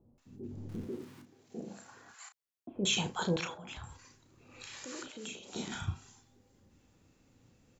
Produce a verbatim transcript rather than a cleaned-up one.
Включаем патруль. Включить.